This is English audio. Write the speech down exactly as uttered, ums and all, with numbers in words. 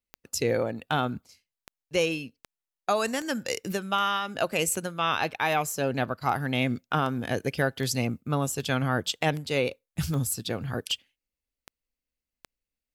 too. And um, they, oh, and then the the mom. Okay, so the mom. I, I also never caught her name. Um, the character's name, Melissa Joan Hart, M J, Melissa Joan Hart.